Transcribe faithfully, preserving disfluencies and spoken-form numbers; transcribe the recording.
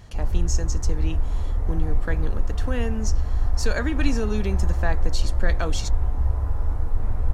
caffeine sensitivity when you were pregnant with the twins. So everybody's alluding to the fact that she's preg- oh she's